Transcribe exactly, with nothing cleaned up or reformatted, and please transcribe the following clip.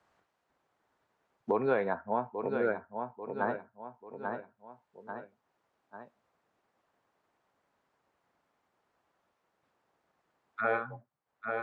bốn người nhỉ, đúng không? Bốn người, người đúng không? Bốn người, đúng không? Bốn người, đúng không? Bốn người. Đấy. Ờ. Ờ.